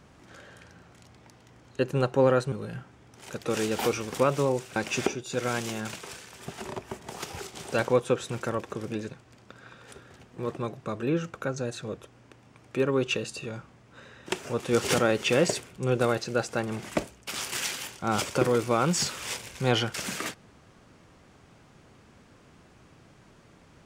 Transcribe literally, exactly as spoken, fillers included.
Это на полразмерные, которые я тоже выкладывал а чуть-чуть ранее. Так вот, собственно, коробка выглядит. Вот могу поближе показать. Вот первая часть ее. Вот ее вторая часть. Ну и давайте достанем а, второй ванс. Межа.